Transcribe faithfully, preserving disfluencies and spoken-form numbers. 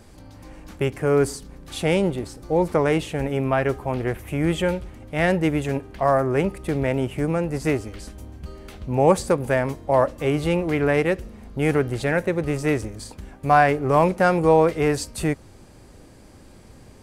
because changes, alteration in mitochondrial fusion and division are linked to many human diseases. Most of them are aging-related neurodegenerative diseases. My long-term goal is to